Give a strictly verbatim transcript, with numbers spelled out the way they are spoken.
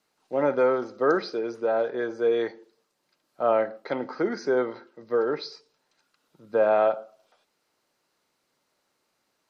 one of those verses that is a uh, conclusive verse that